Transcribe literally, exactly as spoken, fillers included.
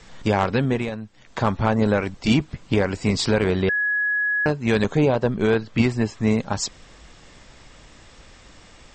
yardım berýän kampanýalar diýip ýerli synçylar belli. Ýöneki ýadam öz biznesini açyp